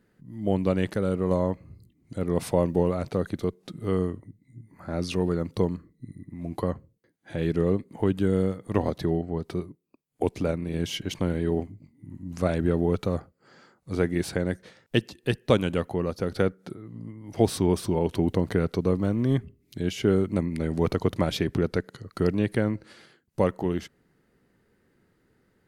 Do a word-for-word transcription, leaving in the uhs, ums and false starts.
mondanék el erről a, erről a farmból átalakított ö, házról, vagy nem tudom, munkahelyről, hogy ö, rohadt jó volt ott lenni, és, és nagyon jó vibe-ja volt a, az egész helynek. Egy, egy tanya gyakorlatilag, tehát hosszú-hosszú autóúton kellett oda menni, és ö, nem nagyon voltak ott más épületek a környéken, parkoló is